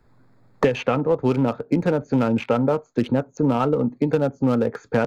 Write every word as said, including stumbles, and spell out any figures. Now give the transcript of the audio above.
Der Standort wurde nach internationalen Standards durch nationale und internationale Experten